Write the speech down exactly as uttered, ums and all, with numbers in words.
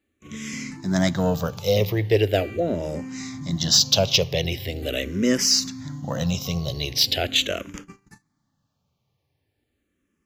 And then I go over every bit of that wall and just touch up anything that I missed or anything that needs touched up.